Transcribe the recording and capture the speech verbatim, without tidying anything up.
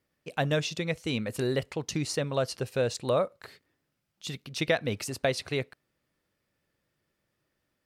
I know she's doing a theme. It's a little too similar to the first look. Do you, do you get me? Because it's basically a